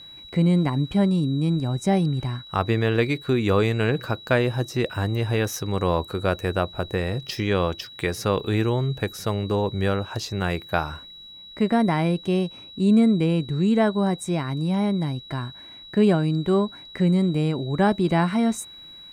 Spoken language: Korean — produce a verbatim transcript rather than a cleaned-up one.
그는 남편이 있는 여자임이라. 아비멜렉이 그 여인을 가까이 하지 아니하였으므로 그가 대답하되 주여 주께서 의로운 백성도 멸하시나이까. 그가 나에게 이는 내 누이라고 하지 아니하였나이까. 그 여인도 그는 내 오라비라 하였으니